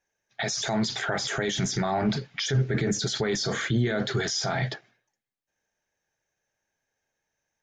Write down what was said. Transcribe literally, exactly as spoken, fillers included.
As Tom's frustrations mount, Chip begins to sway Sophia to his side.